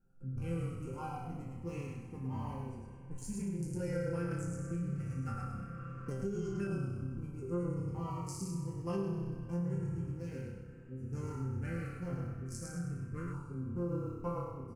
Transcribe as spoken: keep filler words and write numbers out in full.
Nearly the off-putting flame from Mars, exceeding the glare lights of the evening. The whole moon between the earth and Mars seemed alone under the glare, as though the very color was standing birth and bird particles.